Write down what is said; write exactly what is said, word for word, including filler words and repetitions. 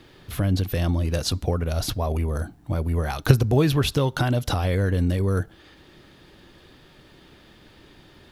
friends and family that supported us while we were while we were out, because the boys were still kind of tired and they were